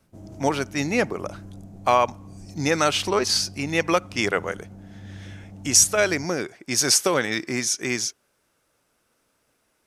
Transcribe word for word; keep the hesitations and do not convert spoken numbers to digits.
Может, и не было, а не нашлось и не блокировали. И стали мы из Эстонии, из, из